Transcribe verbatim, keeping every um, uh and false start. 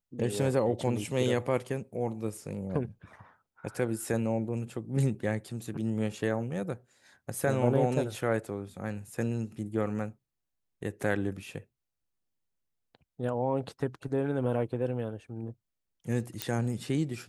Ya Bir işte mesela o içimdeki konuşmayı kira. yaparken oradasın yani. E tabii senin olduğunu çok bil yani kimse bilmiyor şey almıyor da. Ha sen Ya bana orada onun yeter. şahit oluyorsun. Aynen. Senin bir görmen yeterli bir şey. Ya o anki tepkilerini de merak ederim yani şimdi. Evet iş- yani şeyi düşün.